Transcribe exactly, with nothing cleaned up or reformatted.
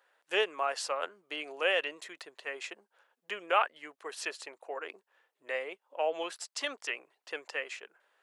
Then, my son, being led into temptation, do not you persist in courting, nay, almost tempting temptation.